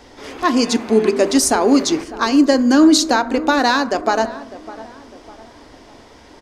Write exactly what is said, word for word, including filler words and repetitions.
A rede pública de saúde ainda não está preparada para